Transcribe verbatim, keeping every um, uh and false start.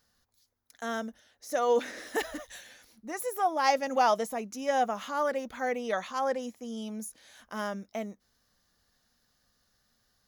Um, so this is alive and well, this idea of a holiday party or holiday themes. Um, and